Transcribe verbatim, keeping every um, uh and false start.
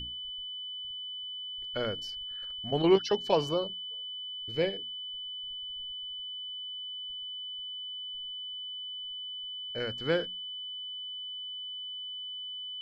Evet. Monolog çok fazla ve evet ve